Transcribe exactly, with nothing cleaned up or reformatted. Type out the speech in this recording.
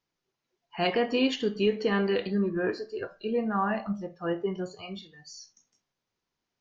Haggerty studierte an der University of Illinois und lebt heute in Los Angeles.